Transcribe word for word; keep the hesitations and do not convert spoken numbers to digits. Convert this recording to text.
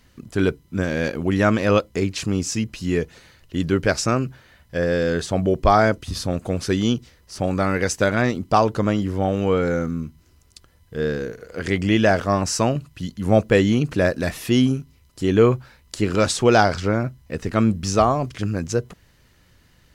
le, euh, William H. Macy, puis euh, les deux personnes, euh, son beau-père puis son conseiller, sont dans un restaurant, ils parlent comment ils vont euh, euh, régler la rançon, puis ils vont payer, puis la, la fille qui est là, qui reçoit l'argent, était comme bizarre, puis je me disais...